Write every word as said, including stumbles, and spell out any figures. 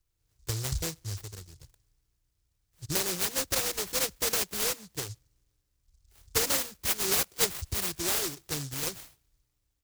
Póngase, no se preocupe. Manejar nuestras emociones toma tiempo. Toma intimidad espiritual en Dios.